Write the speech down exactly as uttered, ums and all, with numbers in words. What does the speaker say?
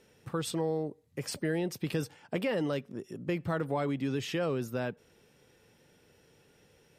personal experience, because again, like, the big part of why we do this show is that